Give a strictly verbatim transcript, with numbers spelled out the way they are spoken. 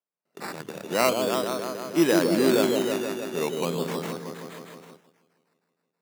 y de ayuda, pero cuando